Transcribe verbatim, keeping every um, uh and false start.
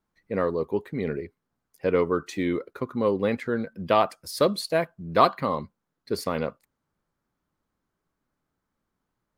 in our local community, head over to kokomo lantern dot substack dot com to sign up.